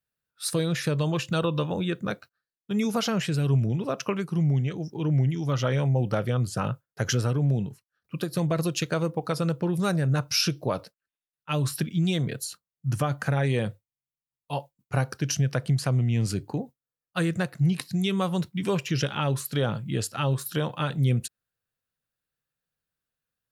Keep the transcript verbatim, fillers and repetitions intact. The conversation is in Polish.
swoją świadomość narodową jednak no nie uważają się za Rumunów, aczkolwiek Rumunie, Rumuni uważają Mołdawian za, także za Rumunów. Tutaj są bardzo ciekawe pokazane porównania, na przykład Austrii i Niemiec. Dwa kraje o praktycznie takim samym języku, a jednak nikt nie ma wątpliwości, że Austria jest Austrią, a Niemcy